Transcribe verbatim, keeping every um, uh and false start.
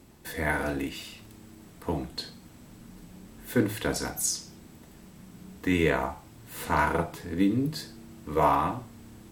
Gefährlich. Punkt. Fünfter Satz. Der Fahrtwind war